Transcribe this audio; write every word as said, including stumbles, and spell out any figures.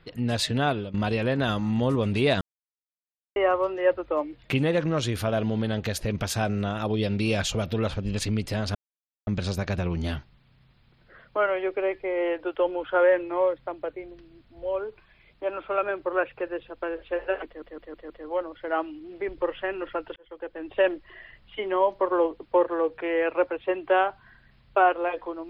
Nacional. Maria Elena, molt bon dia. Bon dia, bon dia a tothom. Quina diagnosi fa del moment en què estem passant avui en dia, sobretot les petites i mitjanes empreses de Catalunya? Bueno, jo crec que tothom ho sabem, no? Estan patint molt, ja no solament per les que desapareixeran, que, que, que, que, que bueno, serà un vint per cent, nosaltres és el que pensem, sinó per lo, per lo que representa per l'economia